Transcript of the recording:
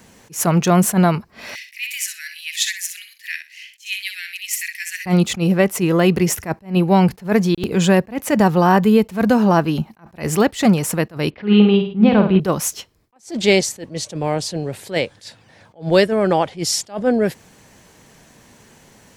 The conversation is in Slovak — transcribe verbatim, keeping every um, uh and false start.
Som Johnsonom. Kritizovaný je však zvnútra. Tieňová ministerka zahraničných vecí lejbristka Penny Wong tvrdí, že predseda vlády je tvrdohlavý a pre zlepšenie svetovej klímy nerobí dosť. I suggest that Mister Morrison reflect on whether or not his stubborn ref-